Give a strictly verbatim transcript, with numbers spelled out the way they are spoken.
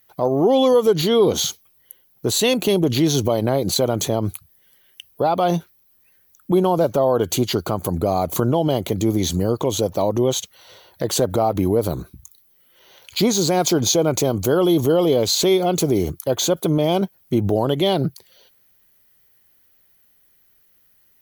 a ruler of the Jews. The same came to Jesus by night and said unto him, Rabbi, we know that thou art a teacher come from God, for no man can do these miracles that thou doest, except God be with him. Jesus answered and said unto him, Verily, verily, I say unto thee, except a man be born again,